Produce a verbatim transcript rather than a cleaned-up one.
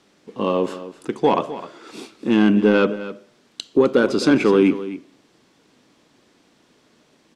of the cloth. And uh, what that's essentially